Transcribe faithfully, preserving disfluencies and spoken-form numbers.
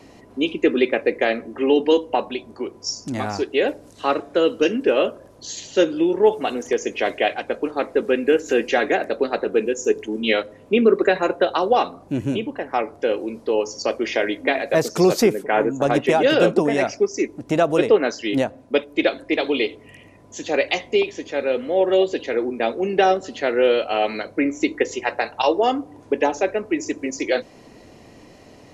Ni kita boleh katakan global public goods. Ya. Maksudnya harta benda seluruh manusia sejagat ataupun harta benda sejagat ataupun harta benda sedunia. Ini merupakan harta awam. Mm-hmm. Ini bukan harta untuk sesuatu syarikat atau eksklusif sesuatu negara sahaja. Bagi pihak ya, tertentu. Bukan ya. eksklusif. Tidak boleh. Betul Nazri. Ya. Bet, tidak tidak boleh. Secara etik, secara moral, secara undang-undang, secara um, prinsip kesihatan awam, berdasarkan prinsip-prinsip yang